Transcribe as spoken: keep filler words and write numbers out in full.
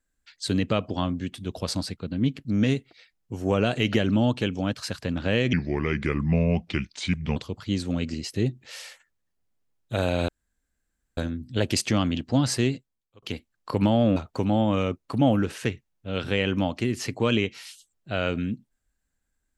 Ce n'est pas pour un but de croissance économique, mais voilà également quelles vont être certaines règles. Et voilà également quel type d'entreprises vont exister. Euh, euh, la question à mille points, c'est ok, comment, comment, euh, comment on le fait euh, réellement? C'est quoi les... Euh,